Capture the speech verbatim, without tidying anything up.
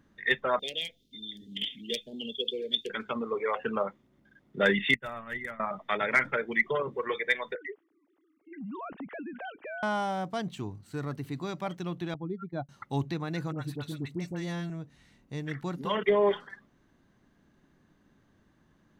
esta para y, y ya estamos nosotros obviamente pensando en lo que va a ser la, la visita ahí a, a la granja de Curicó, por lo que tengo entendido. Ah, Pancho, ¿se ratificó de parte de la autoridad política o usted maneja una situación distinta allá en, en el puerto? No, yo